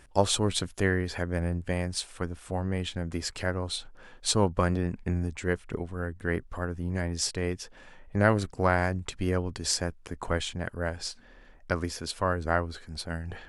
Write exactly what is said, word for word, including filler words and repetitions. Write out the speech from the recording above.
All sorts of theories have been advanced for the formation of these kettles, so abundant in the drift over a great part of the United States, and I was glad to be able to set the question at rest, at least as far as I was concerned.